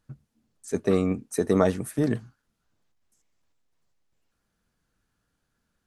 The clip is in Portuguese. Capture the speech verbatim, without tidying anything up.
Você tem, você tem mais de um filho?